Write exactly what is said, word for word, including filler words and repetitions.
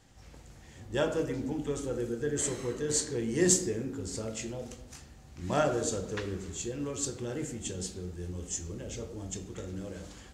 De atât, din punctul ăsta de vedere, socotesc că este încă sarcina, mai ales a teoreticienilor, să clarifice astfel de noțiuni, așa cum a început adineaurea